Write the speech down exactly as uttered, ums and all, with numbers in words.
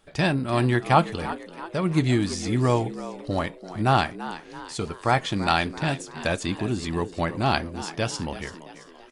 ten on your calculator. That would give you zero point nine. So the fraction nine tenths, that's equal to zero point nine, this decimal here.